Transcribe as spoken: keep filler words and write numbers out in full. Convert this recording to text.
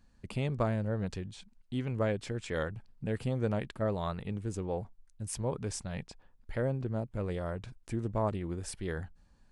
They came by an hermitage, even by a churchyard. There came the knight Garlon, invisible, and smote this knight, Perrin de Montbeliard, through the body with a spear.